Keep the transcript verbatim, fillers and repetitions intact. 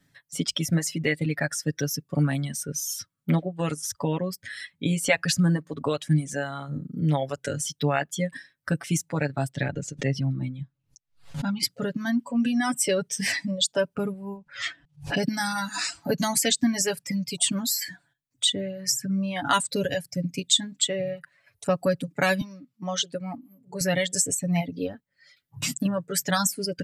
Всички сме свидетели как света се променя с много бърза скорост и сякаш сме неподготвени за новата ситуация. Какви според вас трябва да са тези умения? Ами според мен комбинация от неща. Първо една, едно усещане за автентичност, че самия автор е автентичен, че това, което правим, може да го зарежда с енергия. Има пространство за